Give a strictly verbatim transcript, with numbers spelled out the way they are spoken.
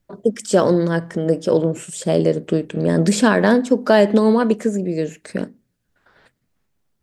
Baktıkça onun hakkındaki olumsuz şeyleri duydum. Yani dışarıdan çok gayet normal bir kız gibi gözüküyor.